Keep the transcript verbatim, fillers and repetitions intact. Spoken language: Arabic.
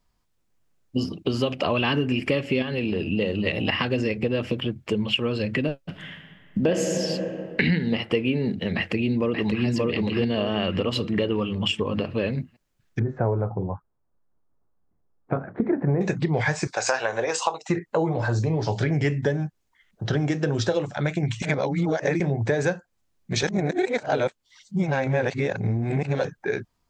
بز- بالظبط، او العدد الكافي يعني ل- ل- لحاجه زي كده، فكره مشروع زي كده. بس محتاجين محتاجين برضو محتاجين محاسب برضو يعمل لنا دراسه جدوى للمشروع ده، فاهم؟ كنت لسه هقول لك والله. ففكره ان انت تجيب محاسب فسهله، انا ليا اصحابي كتير قوي محاسبين وشاطرين جدا، شاطرين جدا واشتغلوا في اماكن كتير قوي وقاري ممتازه. مش قادر نجح على نعمل ايه نجم